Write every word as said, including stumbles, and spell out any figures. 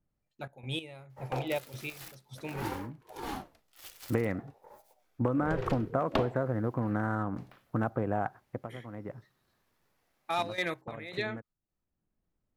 la comida, la familia por sí, las costumbres. Bien, vos me has contado que vos estabas saliendo con una, una pelada. ¿Qué pasa con ella? Ah, bueno, con ella,